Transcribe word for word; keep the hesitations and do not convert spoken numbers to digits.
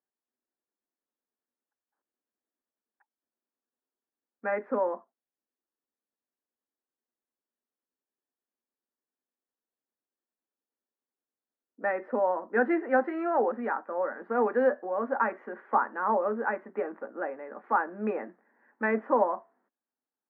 没错。没错，尤其是尤其因为我是亚洲人，所以我就是我又是爱吃饭，然后我又是爱吃淀粉类那种饭面，没错。